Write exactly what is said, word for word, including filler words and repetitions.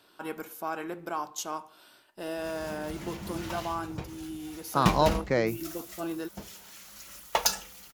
per fare le braccia, eh, i bottoni davanti, che Ah, sarebbero ok. i bottoni del